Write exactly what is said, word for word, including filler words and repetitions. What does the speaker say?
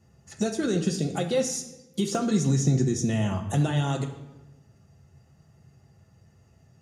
That's really interesting. I guess if somebody's listening to this now and they are